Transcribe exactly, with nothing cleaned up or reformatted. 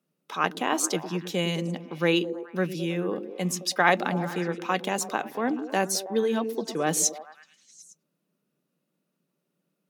podcast. If you can rate, review, and subscribe on your favorite podcast platform, that's really helpful to us.